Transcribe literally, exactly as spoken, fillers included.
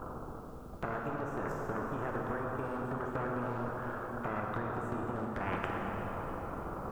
Uh, eight assists. So he had a great game, superstar game. Uh, great to see him back.